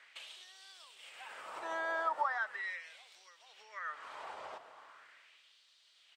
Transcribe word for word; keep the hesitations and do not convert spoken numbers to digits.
Boiadeiro, ao voo, ao voo.